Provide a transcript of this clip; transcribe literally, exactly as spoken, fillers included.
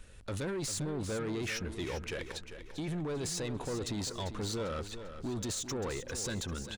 A very small variation of the object, even where the same qualities are preserved, will destroy a sentiment.